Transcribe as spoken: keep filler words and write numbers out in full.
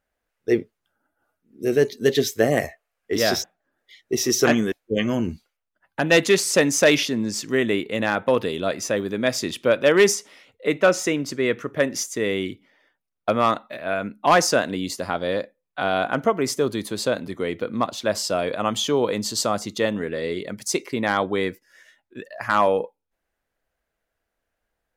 they they're they're just there. It's yeah. just this is something and, that's going on, and they're just sensations really in our body, like you say with the message. But there is, it does seem to be a propensity among. Um, I certainly used to have it. Uh, and probably still do to a certain degree, but much less so. And I'm sure in society generally, and particularly now with how